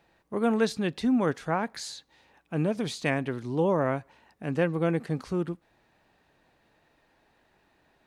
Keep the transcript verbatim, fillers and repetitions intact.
We're going to listen to two more tracks, another standard, Laura, and then we're going to conclude